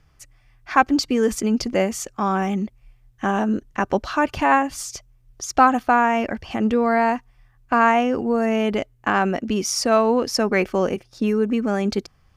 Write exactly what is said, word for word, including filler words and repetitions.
happen to be listening to this on um, Apple Podcast, Spotify, or Pandora, I would um, be so, so grateful if you would be willing to